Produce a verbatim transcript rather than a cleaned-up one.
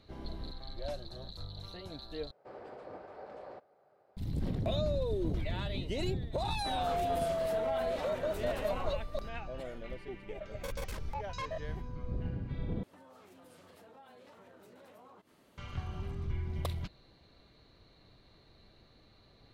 Got it, huh? I see him still. Oh! Got him! Get him? Oh! Yeah, knocked him out. Hold on, man. Let's see what you got. You got this, Jeremy.